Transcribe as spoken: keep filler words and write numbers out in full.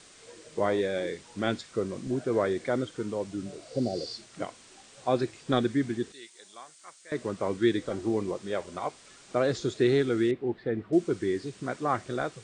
waar je mensen kunt ontmoeten, waar je kennis kunt opdoen, van alles. Ja. Als ik naar de bibliotheek in Landgraaf kijk, want daar weet ik dan gewoon wat meer vanaf, daar is dus de hele week ook zijn groepen bezig met laaggeletterd.